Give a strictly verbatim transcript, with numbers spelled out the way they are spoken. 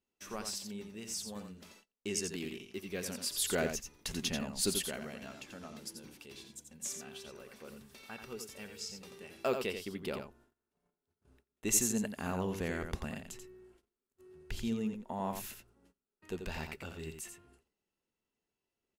Trust me, this one is a beauty. If you guys aren't subscribed to the channel, subscribe right now, turn on those notifications, and smash that like button. I post every single day. Okay, here we go. This is an aloe vera plant. Peeling off the back of it.